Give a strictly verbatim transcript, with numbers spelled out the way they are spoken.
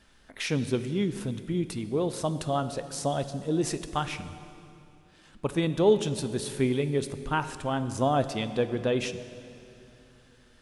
Actions of youth and beauty will sometimes excite an illicit passion, but the indulgence of this feeling is the path to anxiety and degradation.